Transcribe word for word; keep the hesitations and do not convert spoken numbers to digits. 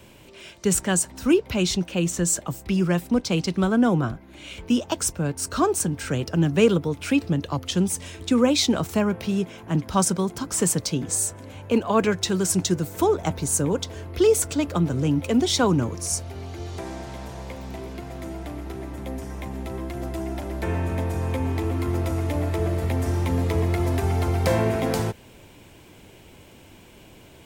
discuss three patient cases of B R A F-mutated melanoma. The experts concentrate on available treatment options, duration of therapy, and possible toxicities. In order to listen to the full episode, please click on the link in the show notes.